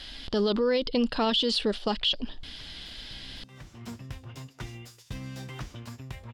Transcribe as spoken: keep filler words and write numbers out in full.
Deliberate and cautious reflection.